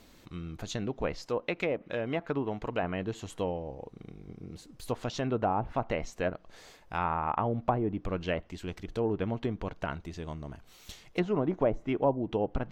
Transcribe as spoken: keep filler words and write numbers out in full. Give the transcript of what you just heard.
mh, facendo questo è che eh, mi è accaduto un problema e adesso sto, mh, sto facendo da alpha tester a, a un paio di progetti sulle criptovalute molto importanti secondo me, e su uno di questi ho avuto praticamente